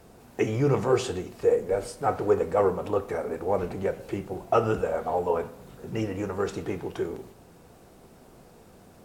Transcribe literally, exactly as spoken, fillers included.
a university thing. That's not the way the government looked at it. It wanted to get people other than, although it needed university people to